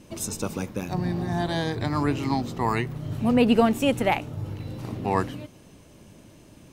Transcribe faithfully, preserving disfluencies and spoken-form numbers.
and stuff like that. I mean, it had a, an original story. What made you go and see it today? I'm bored.